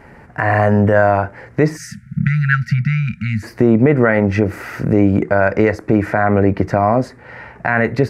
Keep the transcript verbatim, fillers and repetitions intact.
And uh, this, being an L T D, is the mid-range of the uh, E S P family guitars, and it just